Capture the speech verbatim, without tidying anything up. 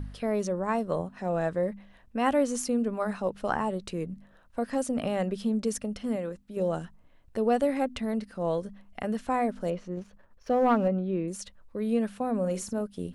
Carrie's arrival, however, matters assumed a more hopeful attitude, for Cousin Anne became discontented with Beulah. The weather had turned cold, and the fireplaces, so long unused, were uniformly smoky.